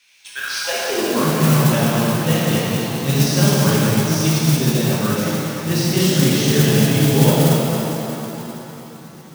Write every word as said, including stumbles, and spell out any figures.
This history is shared in the people.